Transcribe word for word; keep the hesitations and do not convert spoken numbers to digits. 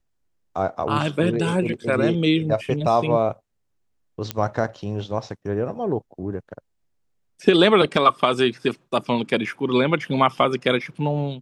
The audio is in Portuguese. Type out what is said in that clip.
A- a- o Ah, é estudo verdade, ele, cara, é ele, ele mesmo, tinha assim. afetava os macaquinhos. Nossa, aquilo ali era uma loucura, cara. Você lembra daquela fase aí que você tá falando que era escuro? Lembra? Tinha uma fase que era tipo num,